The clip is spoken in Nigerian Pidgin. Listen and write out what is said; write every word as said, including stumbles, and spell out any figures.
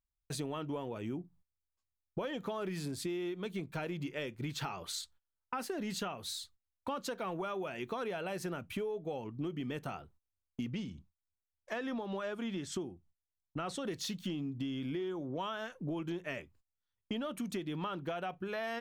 person wan do am wayo. But you can't reason say make him carry the egg reach house. I say reach house. Can't check am well well. You can't realize na pure gold, no be metal. E be. Early momo every day so. Now so the chicken they lay one golden egg. You know today the man gather plenty